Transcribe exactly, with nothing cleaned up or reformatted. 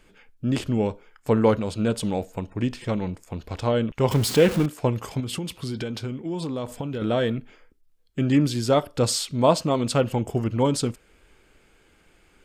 Nicht nur von Leuten aus dem Netz, sondern auch von Politikern und von Parteien. Doch im Statement von Kommissionspräsidentin Ursula von der Leyen, in dem sie sagt, dass Maßnahmen in Zeiten von Covid neunzehn